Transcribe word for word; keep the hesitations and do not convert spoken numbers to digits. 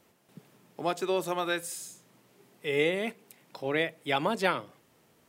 お待ちどうさまです。えー、これ山じゃん。